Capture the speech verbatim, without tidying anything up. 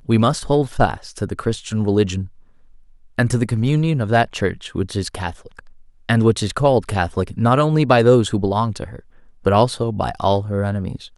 We must hold fast to the Christian religion and to the communion of that church which is Catholic, and which is called Catholic not only by those who belong to her, but also by all her enemies.